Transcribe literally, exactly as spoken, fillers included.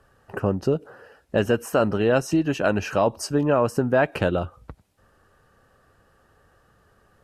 konnte, ersetzte Andreas sie durch eine Schraubzwinge aus dem Werkkeller.